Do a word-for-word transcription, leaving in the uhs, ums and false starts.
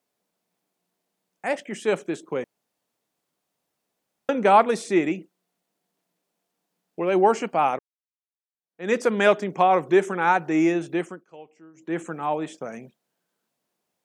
Ask yourself this question. Ungodly city where they worship idols, and it's a melting pot of different ideas, different cultures, different all these things.